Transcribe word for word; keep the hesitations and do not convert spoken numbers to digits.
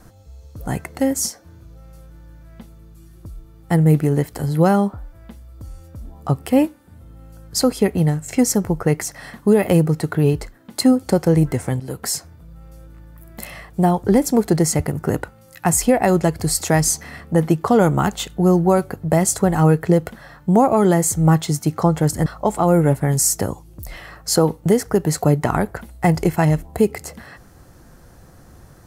like this, and maybe lift as well. Okay, so here in a few simple clicks we are able to create two totally different looks. Now let's move to the second clip, as here I would like to stress that the color match will work best when our clip more or less matches the contrast of our reference still. So this clip is quite dark, and if I have picked